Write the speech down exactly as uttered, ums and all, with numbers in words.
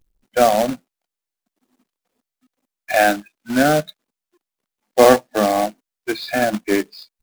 down and not far from the sand pits.